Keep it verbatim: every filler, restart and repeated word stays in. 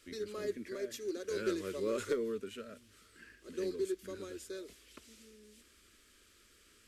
Build my, my tune. I don't yeah, build it for well, myself. Worth a shot. I don't build it for myself.